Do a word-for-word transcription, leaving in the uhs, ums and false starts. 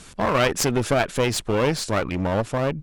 Alright, so the Fat Face Boy, slightly mollified.